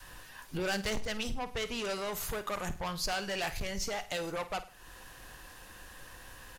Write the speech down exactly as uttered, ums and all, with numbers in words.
Durante este mismo periodo fue corresponsal de la agencia Europa